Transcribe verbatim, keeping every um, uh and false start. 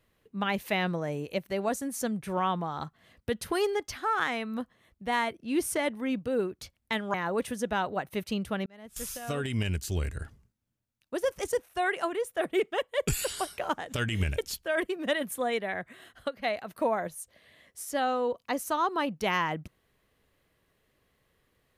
my family if there wasn't some drama between the time that you said reboot and now, which was about, what, fifteen, twenty minutes or so? thirty minutes later. Was it? Is it thirty? Oh, it is thirty minutes. Oh, my God. thirty minutes. It's thirty minutes later. Okay, of course. So I saw my dad.